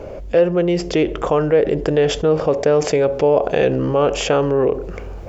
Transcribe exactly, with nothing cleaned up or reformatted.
Ernani Street Conrad International Hotel Singapore and Martlesham Road